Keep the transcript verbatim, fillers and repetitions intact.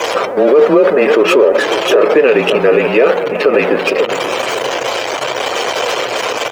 Mugatuak nahiz osoak, sarpenarekin alegia, izan daitezke.